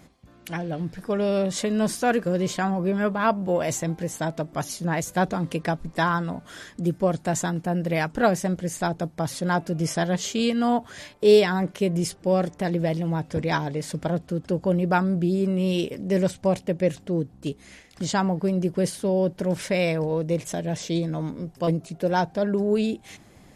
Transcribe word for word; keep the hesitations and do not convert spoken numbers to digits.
Allora, un piccolo cenno storico, diciamo che mio babbo è sempre stato appassionato, è stato anche capitano di Porta Sant'Andrea, però è sempre stato appassionato di Saracino e anche di sport a livello amatoriale, soprattutto con i bambini, dello sport per tutti. Diciamo, quindi questo trofeo del Saracino, un po' intitolato a lui,